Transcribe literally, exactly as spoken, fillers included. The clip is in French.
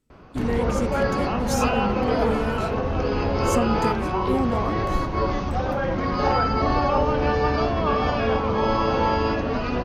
Il a exécuté aussi un voyage en Italie et en Europe.